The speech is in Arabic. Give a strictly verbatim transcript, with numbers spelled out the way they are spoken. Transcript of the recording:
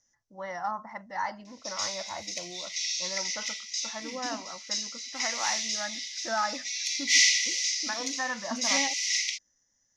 واه بحب عادي ممكن اعيط عادي لو يعني لو مسلسل قصته حلوه او فيلم قصته حلوه عادي ما عنديش مشكله اعيط مع ان فعلا بيأثر عليا